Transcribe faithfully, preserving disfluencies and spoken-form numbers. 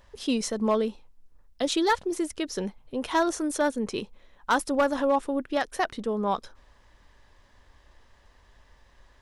you, said Molly, and she left Missus Gibson in careless uncertainty as to whether her offer would be accepted or not.